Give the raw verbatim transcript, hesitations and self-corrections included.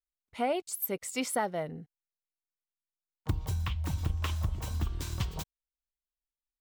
Page sixty-seven.